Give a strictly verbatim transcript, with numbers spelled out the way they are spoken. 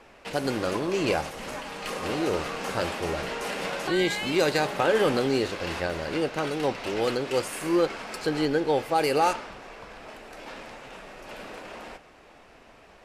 他的能力啊没有看出来，因为李小霞反手能力是很强的，因为他能够搏，能够撕，甚至能够发力拉。